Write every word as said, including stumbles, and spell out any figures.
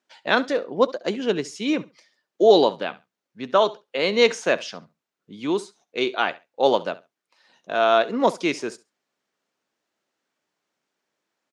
And uh, what I usually see, all of them, without any exception, use A I. All of them. Uh, in most cases,